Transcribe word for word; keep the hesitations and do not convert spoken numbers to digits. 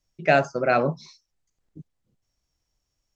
Picasso, bravo.